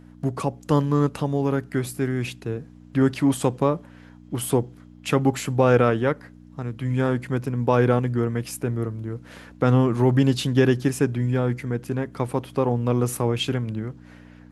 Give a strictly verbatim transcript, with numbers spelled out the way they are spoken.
Bu kaptanlığını tam olarak gösteriyor işte. Diyor ki Usopp'a, Usopp çabuk şu bayrağı yak. Hani dünya hükümetinin bayrağını görmek istemiyorum diyor. Ben o Robin için gerekirse dünya hükümetine kafa tutar onlarla savaşırım diyor.